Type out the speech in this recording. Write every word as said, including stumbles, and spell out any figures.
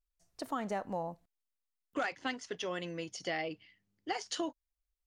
to find out more. Greg, thanks for joining me today. Let's talk